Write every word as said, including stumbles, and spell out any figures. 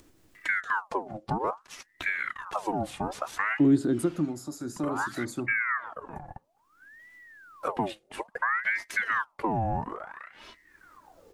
Oui, c'est exactement ça, c'est ça la situation.